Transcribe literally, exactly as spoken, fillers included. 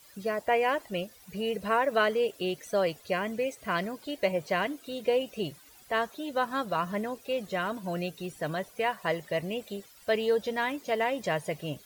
यातायात में भीड़भाड़ वाले एक सौ इक्यानवे स्थानों की पहचान की गई थी ताकि वहां वाहनों के जाम होने की समस्या हल करने की परियोजनाएं चलाई जा सकें।